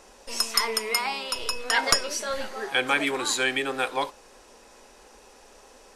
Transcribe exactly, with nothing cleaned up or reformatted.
Alright. And maybe you want to zoom in on that lock.